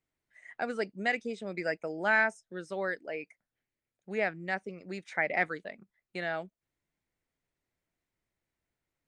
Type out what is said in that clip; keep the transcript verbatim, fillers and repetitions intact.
I was like, medication would be like the last resort. Like, we have nothing. We've tried everything, you know?